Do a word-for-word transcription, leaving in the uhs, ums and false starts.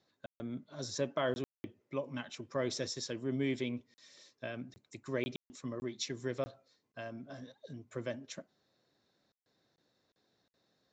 Um, as I said, barriers block natural processes, so removing um, the, the gradient from a reach of river um, and, and prevent tra